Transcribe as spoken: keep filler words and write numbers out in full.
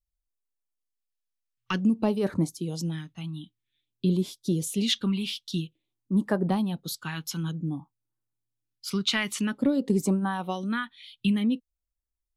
Одну поверхность ее знают они. И легки, слишком легки, никогда не опускаются на дно. Случается, накроет их земная волна, и на миг